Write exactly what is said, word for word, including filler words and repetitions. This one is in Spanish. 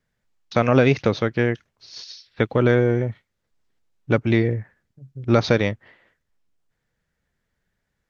O sea, no la he visto, o sea que sé cuál es la, peli- la serie.